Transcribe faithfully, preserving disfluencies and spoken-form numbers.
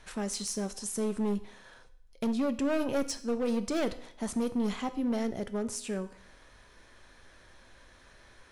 cries yourself to save me. And your doing it the way you did has made me a happy man at one stroke.